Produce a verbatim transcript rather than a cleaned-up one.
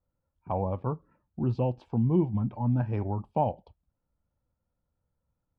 however, results from movement on the Hayward Fault.